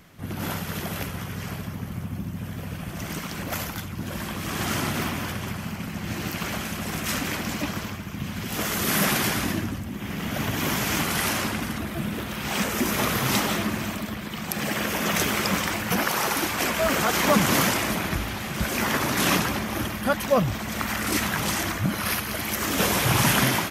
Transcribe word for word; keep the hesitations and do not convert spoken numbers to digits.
Touch one.